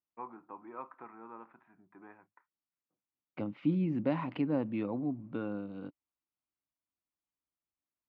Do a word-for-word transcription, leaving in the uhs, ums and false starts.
راجل، طب إيه أكتر رياضة لفتت انتباهك؟ كان في سباحة كده بيعوموا ب